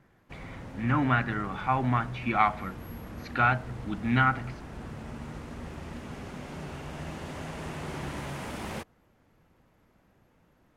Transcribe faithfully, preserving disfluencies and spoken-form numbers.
No matter how much he offered, Scott would not accept.